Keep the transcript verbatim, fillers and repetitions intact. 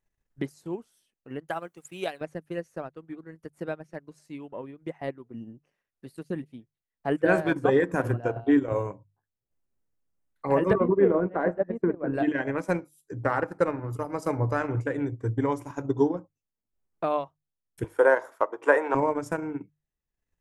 بالصوص اللي انت عملته فيه، يعني مثلا في ناس سمعتهم بيقولوا ان انت تسيبها مثلا نص يوم او يوم بحاله بال... بالصوص اللي فيه. هل في ناس ده صح بتبيتها في ولا التتبيله، اه. هو هل ده ده ضروري بيفرق؟ لو انت عايز ده تحس بيفرق ولا لا؟ بالتتبيله، يعني مثلا انت عارف انت لما بتروح مثلا مطاعم وتلاقي ان التتبيله واصله لحد جوه اه. في الفراخ، فبتلاقي ان هو مثلا